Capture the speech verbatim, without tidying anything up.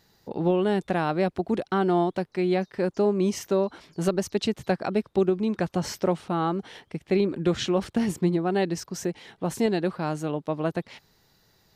volné trávy a pokud ano, tak jak to místo zabezpečit tak, aby k podobným katastrofám, ke kterým došlo v té zmiňované diskusi, vlastně nedocházelo, Pavle. Tak